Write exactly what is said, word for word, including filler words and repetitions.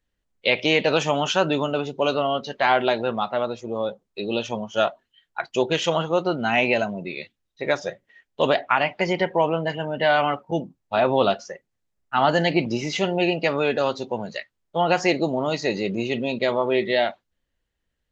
একে এটা তো সমস্যা, দুই ঘন্টা বেশি পড়লে তোমার হচ্ছে টায়ার্ড লাগবে, মাথা ব্যথা শুরু হয়, এগুলো সমস্যা। আর চোখের সমস্যা তো নাই গেলাম ওইদিকে, ঠিক আছে। তবে আরেকটা যেটা প্রবলেম দেখলাম, এটা আমার খুব ভয়াবহ লাগছে। আমাদের নাকি ডিসিশন মেকিং ক্যাপাবিলিটি হচ্ছে কমে যায়। তোমার কাছে এরকম মনে হয়েছে যে ডিসিশন মেকিং ক্যাপাবিলিটিটা